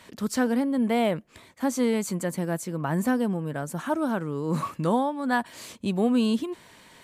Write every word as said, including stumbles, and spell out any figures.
도착을 했는데 사실 진짜 제가 지금 만삭의 몸이라서 하루하루 너무나 이 몸이 힘